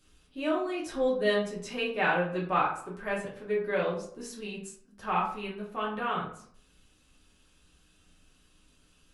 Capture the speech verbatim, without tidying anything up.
He only told them to take out of the box the present for the girls, the sweets, the toffee, and the fondants.